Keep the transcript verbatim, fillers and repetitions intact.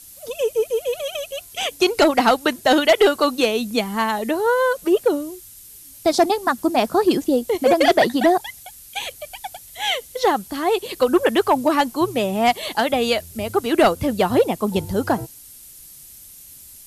Chính câu Đạo Minh Tự đã đưa con về nhà đó, biết không? Tại sao nét mặt của mẹ khó hiểu vậy? Mẹ đang nghĩ bậy gì đó? Ràm Thái, con đúng là đứa con ngoan của mẹ. Ở đây mẹ có biểu đồ theo dõi nè, con nhìn thử coi.